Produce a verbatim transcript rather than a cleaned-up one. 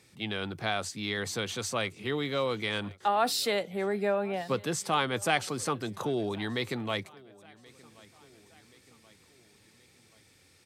you know, in the past year. So it's just like, here we go again. Oh, shit, here we go again. But this time it's actually something cool, and you're making, like,